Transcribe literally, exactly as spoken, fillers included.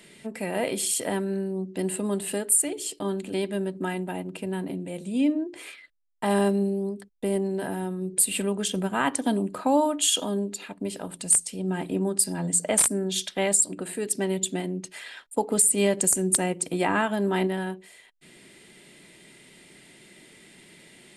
Danke. Ich, ähm, bin fünfundvierzig und lebe mit meinen beiden Kindern in Berlin. Ähm, bin, ähm, psychologische Beraterin und Coach und habe mich auf das Thema emotionales Essen, Stress und Gefühlsmanagement fokussiert. Das sind seit Jahren meine